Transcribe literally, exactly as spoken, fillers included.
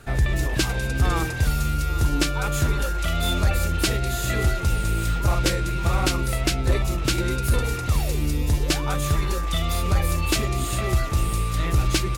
Uh, I treat her like some tennis shoes. My baby moms, they can get it too. I treat her like some tennis shoes, and I treat